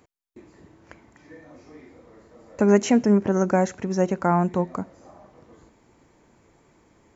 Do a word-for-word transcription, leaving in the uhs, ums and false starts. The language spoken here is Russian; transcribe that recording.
так зачем ты мне предлагаешь привязать аккаунт okko